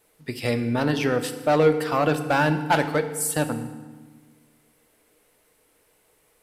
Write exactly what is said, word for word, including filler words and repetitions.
Became manager of fellow Cardiff band Adequate Seven.